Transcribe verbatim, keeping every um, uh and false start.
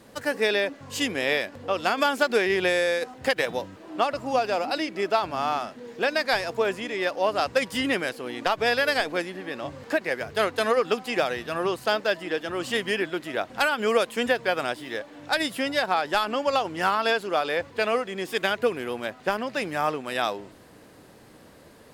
အခက်ခဲလဲရှိမယ်လမ်းပန်းဆက်သွယ်ရေးလဲခက်တယ်ပေါ့နောက်တစ်ခုကကြတော့အဲ့ဒီဒေသမှာလက်နက်ကင်အဖွဲ့အစည်းတွေရဲ့ဩဇာတိတ်ကြီးနေမယ်ဆိုရင်ဒါပဲလက်နက်ကင်အဖွဲ့အစည်းဖြစ်ဖြစ်နော်ခက်တယ်ဗျကျွန်တော်ကျွန်တော်တို့လုတ်ကြည့်တာတွေကျွန်တော်တို့စမ်းသပ်ကြည့်တယ်ကျွန်တော်တို့ရှေ့ပြေးတွေလွတ်ကြည့်တာအဲ့ဒါမျိုးတော့ချွင်းချက်ပြဿနာရှိတယ်အဲ့ဒီချွင်းချက်ဟာယာနှုံးဘလောက်များလဲဆိုတာလဲကျွန်တော်တို့ဒီနေ့စစ်တမ်းထုတ်နေတော့မယ်ယာနှုံးသိပ်များလို့မရဘူး